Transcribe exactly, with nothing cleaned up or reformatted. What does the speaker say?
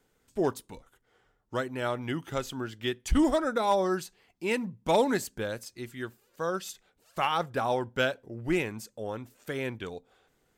Sportsbook. Right now, new customers get two hundred dollars in bonus bets if your first five dollar bet wins on FanDuel.